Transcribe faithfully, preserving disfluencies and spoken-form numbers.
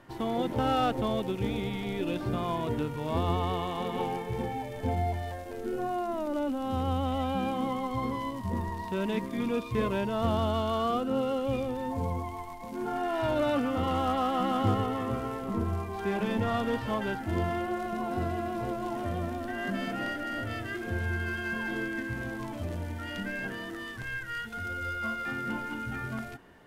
sont attendris sans devoir. La la la, ce n'est qu'une sérénade. La la la, sérénade sans espoir.